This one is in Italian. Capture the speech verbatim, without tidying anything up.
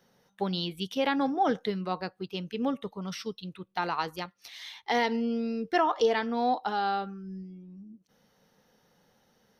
giapponesi che erano molto in voga a quei tempi, molto conosciuti in tutta l'Asia. Ehm, però erano, uhm